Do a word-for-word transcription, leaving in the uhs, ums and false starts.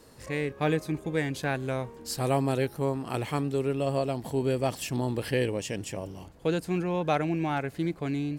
خیر، حالتون خوبه انشالله؟ سلام علیکم، الحمدلله حالم خوبه، وقت شما بخیر باشه انشالله. خودتون رو برامون معرفی میکنین؟